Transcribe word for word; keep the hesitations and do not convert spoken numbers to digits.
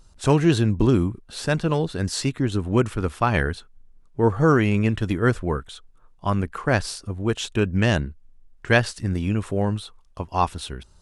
Soldiers in blue, sentinels and seekers of wood for the fires, were hurrying into the earthworks, on the crests of which stood men, dressed in the uniforms of officers.